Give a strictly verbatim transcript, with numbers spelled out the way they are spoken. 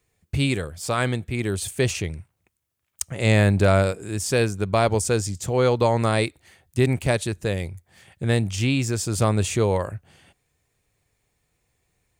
Peter, Simon Peter's fishing. And uh, it says, the Bible says he toiled all night, didn't catch a thing. And then Jesus is on the shore.